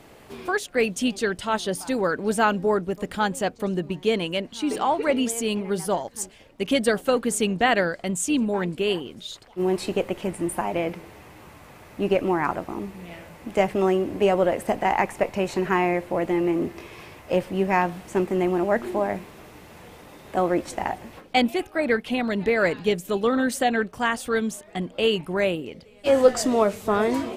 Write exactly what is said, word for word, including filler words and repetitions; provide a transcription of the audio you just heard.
First grade teacher Tasha Stewart was on board with the concept from the beginning, and she's already seeing results. The kids are focusing better and seem more engaged. Once you get the kids incited, you get more out of them. Yeah. Definitely be able to set that expectation higher for them, and if you have something they want to work for, they'll reach that. And fifth grader Cameron Barrett gives the learner-centered classrooms an A grade. It looks more fun.